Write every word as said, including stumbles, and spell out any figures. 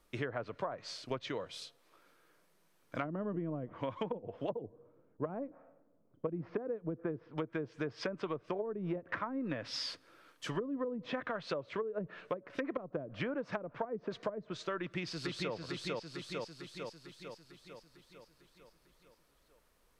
here has a price. What's yours? And I remember being like, whoa, whoa, right? But he said it with this with this this sense of authority yet kindness, to really, really check ourselves. To really, like, like think about that. Judas had a price. His price was thirty pieces of silver.